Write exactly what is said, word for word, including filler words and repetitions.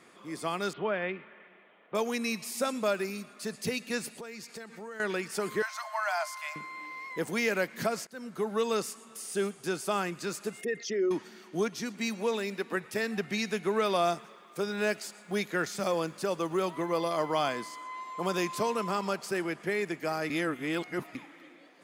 He's on his way, but we need somebody to take his place temporarily. So here's what we're asking. If we had a custom gorilla suit designed just to fit you, would you be willing to pretend to be the gorilla for the next week or so until the real gorilla arrives? And when they told him how much they would pay the guy here,